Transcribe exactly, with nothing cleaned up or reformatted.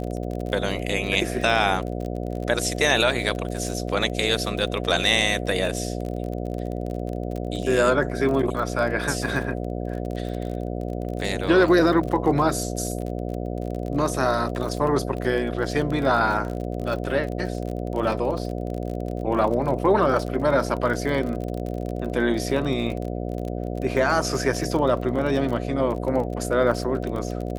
Pero en, en esta... Pero sí tiene lógica, porque se supone que ellos son de otro planeta y así. Y... Sí, ahora que sí, muy buena saga. Sí. Pero... Yo le voy a dar un poco más más a Transformers, porque recién vi la, la tres o la dos o la uno. Fue una de las primeras, apareció en, en televisión y dije, ah, so, si así estuvo la primera, ya me imagino cómo estará las últimas.